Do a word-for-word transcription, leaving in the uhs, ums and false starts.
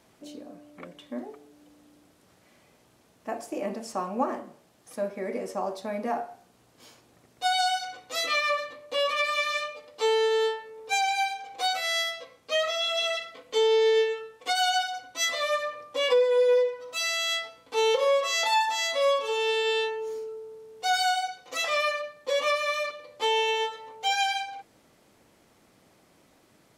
Geo, your turn. That's the end of song one. So here it is all joined up.